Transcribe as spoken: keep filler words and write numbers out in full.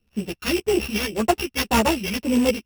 இந்த கைபேசியை உடச்சு கேட்டாதான் எனக்கு நிம்மதி.